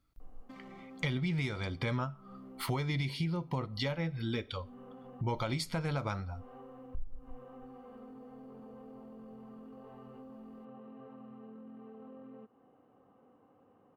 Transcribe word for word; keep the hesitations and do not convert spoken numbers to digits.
El vídeo del tema fue dirigido por Jared Leto, vocalista de la banda.